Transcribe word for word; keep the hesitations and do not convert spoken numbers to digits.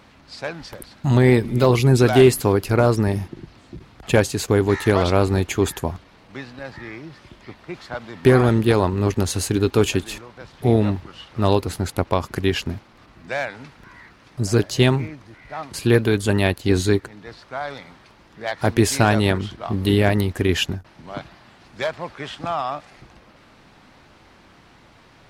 Мы должны задействовать разные части своего тела, разные чувства. Первым делом нужно сосредоточить ум на лотосных стопах Кришны. Затем следует занять язык описанием деяний Кришны.